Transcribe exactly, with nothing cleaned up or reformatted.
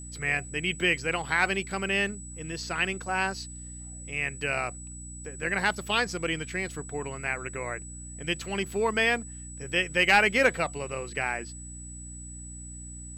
Man, they need bigs. They don't have any coming in in this signing class, and uh, they're going to have to find somebody in the transfer portal in that regard. And then twenty-four, man, they, they got to get a couple of those guys.